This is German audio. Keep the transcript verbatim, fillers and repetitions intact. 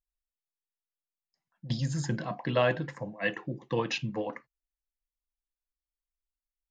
Diese sind abgeleitet vom althochdeutschen Wort